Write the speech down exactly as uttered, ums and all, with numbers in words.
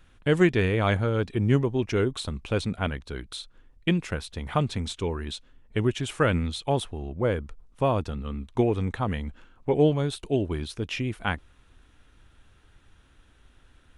Every day I heard innumerable jokes and pleasant anecdotes, interesting hunting stories in which his friends Oswald, Webb, Varden and Gordon Cumming were almost always the chief actors.